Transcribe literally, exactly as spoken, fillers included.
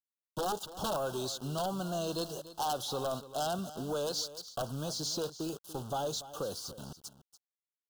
Both parties nominated Absalom M. West of Mississippi for vice president.